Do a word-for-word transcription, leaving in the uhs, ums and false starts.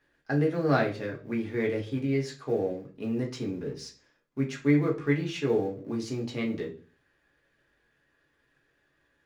A little later, we heard a hideous call in the timbers, which we were pretty sure was intended